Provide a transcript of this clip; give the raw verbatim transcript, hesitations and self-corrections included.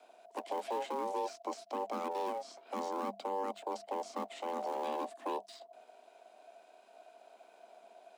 The confusion of these distinct ideas has led to much misconception of the name of Crete.